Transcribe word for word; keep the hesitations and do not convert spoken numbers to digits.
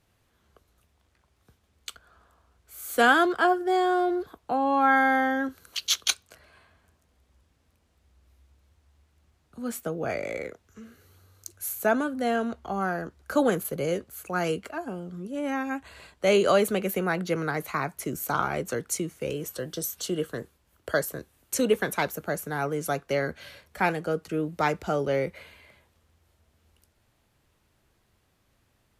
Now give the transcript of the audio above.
Some of them are, what's the word? Some of them are coincidence. Like, oh, yeah. They always make it seem like Geminis have two sides or two-faced or just two different person, two different types of personalities. Like they're kind of go through bipolar